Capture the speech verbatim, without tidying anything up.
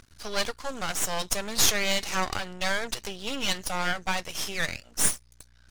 political muscle demonstrated how unnerved the unions are by the hearings.